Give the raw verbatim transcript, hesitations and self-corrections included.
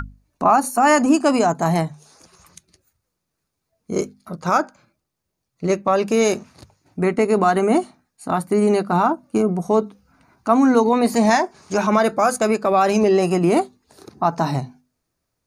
पास शायद ही कभी आता है। ये अर्थात लेखपाल के बेटे के बारे में शास्त्री जी ने कहा कि बहुत कम उन लोगों में से है जो हमारे पास कभी कभार ही मिलने के लिए आता है।